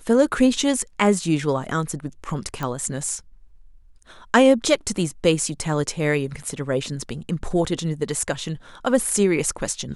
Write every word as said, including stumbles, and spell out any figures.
"Fellow creatures, as usual," I answered with prompt callousness. "I object to these base utilitarian considerations being imported into the discussion of a serious question